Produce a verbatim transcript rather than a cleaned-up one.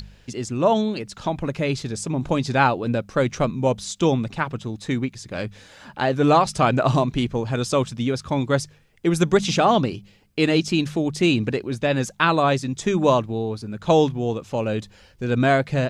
It's long, it's complicated, as someone pointed out when the pro-Trump mob stormed the Capitol two weeks ago. Uh, the last time that armed people had assaulted the U S Congress, it was the British Army in eighteen fourteen, but it was then as allies in two world wars and the Cold War that followed that America